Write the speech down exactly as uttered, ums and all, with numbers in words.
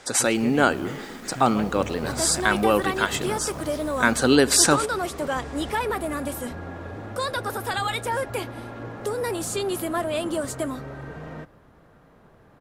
to say no to ungodliness and worldly passions, and to live self-